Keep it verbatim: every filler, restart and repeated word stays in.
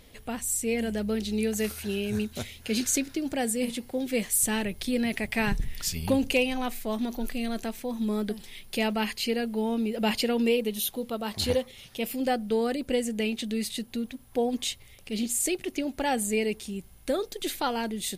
parceira da Band News F M, que a gente sempre tem um prazer de conversar aqui, né, Cacá? Sim. Com quem ela forma, com quem ela está formando, que é a Bartira Gomes, a Bartira Almeida, desculpa, a Bartira, que é fundadora e presidente do Instituto Ponte, que a gente sempre tem um prazer aqui, tanto de falar do Instituto